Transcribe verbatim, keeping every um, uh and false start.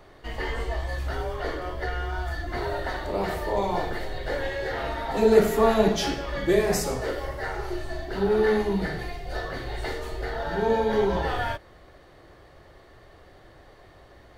Para fora. Elefante. Benção. Uh. Uh.